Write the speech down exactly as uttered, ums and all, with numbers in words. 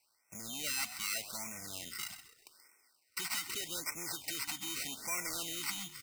Maria Apple, iPhone and Android. This has scheduled exclusive distribution, Fun and Uneasy.